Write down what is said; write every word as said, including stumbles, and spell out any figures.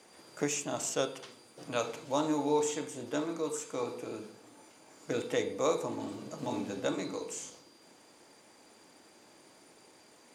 Krishna said that one who worships the demigods go to, will take birth among, among the demigods.